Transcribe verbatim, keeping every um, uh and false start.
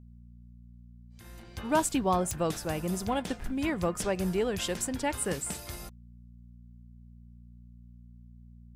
Rusty Wallis Volkswagen is one of the premier Volkswagen dealerships in Texas.